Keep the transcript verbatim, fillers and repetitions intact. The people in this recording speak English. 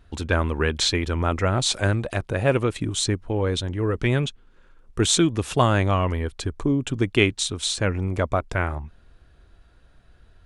down the Red Sea to Madras, and, at the head of a few sepoys and Europeans, pursued the flying army of Tipu to the gates of Seringapatam.